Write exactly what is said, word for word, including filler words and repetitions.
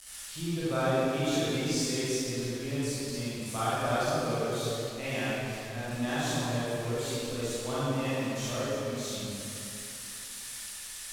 He divided each of these states into units containing five thousand voters, and at the national headquarters he placed one man in charge of the machine.